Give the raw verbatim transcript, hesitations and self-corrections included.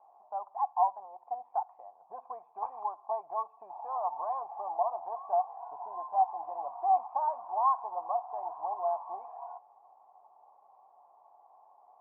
folks at Albanese Construction. This week's Dirty Work play goes to Sarah Brands from Monte Vista. The senior captain getting a big-time block in the Mustangs win last week.